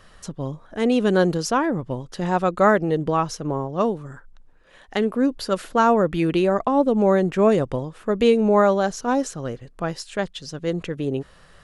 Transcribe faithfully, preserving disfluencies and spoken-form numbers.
possible and even undesirable to have a garden in blossom all over, and groups of flower beauty are all the more enjoyable for being more or less isolated by stretches of intervening